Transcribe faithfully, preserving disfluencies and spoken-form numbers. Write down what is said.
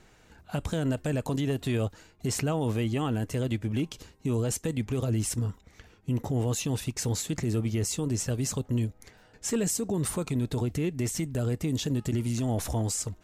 après un appel à candidature, et cela en veillant à l'intérêt du public et au respect du pluralisme. Une convention fixe ensuite les obligations des services retenus. C'est la seconde fois qu'une autorité décide d'arrêter une chaîne de télévision en France.